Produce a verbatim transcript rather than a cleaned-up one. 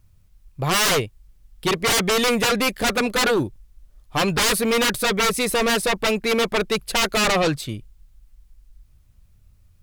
भाय, कृपया बिलिंग जल्दी खत्म करू! हम दस मिनटसँ बेसी समयसँ पंक्तिमे प्रतीक्षा कऽ रहल छी।